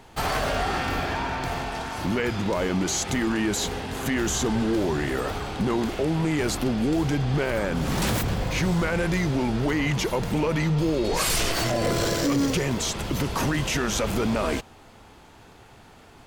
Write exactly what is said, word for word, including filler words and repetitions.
Led by a mysterious, fearsome warrior known only as the Warded Man, humanity will wage a bloody war against the creatures of the night.